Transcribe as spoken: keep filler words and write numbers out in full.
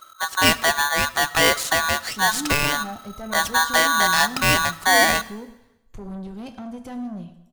est alors retiré de la ligne du coup pour une durée indéterminée.